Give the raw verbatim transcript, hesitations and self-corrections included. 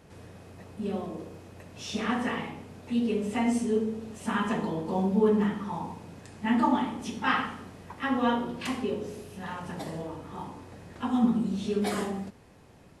有狭窄，已经三十三十五公分啦吼。人讲诶一百，啊我有踢到三十五啊吼，啊我问医生讲。